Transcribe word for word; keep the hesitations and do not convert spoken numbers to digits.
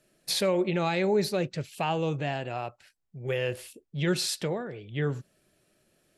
So, you know, I always like to follow that up with your story, your